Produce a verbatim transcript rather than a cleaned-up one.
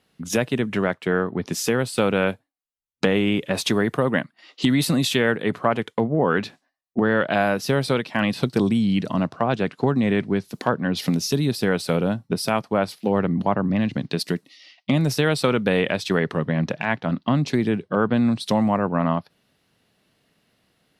executive director with the Sarasota Bay Estuary Program. He recently shared a project award where uh, Sarasota County took the lead on a project coordinated with the partners from the City of Sarasota, the Southwest Florida Water Management District, and the Sarasota Bay Estuary Program to act on untreated urban stormwater runoff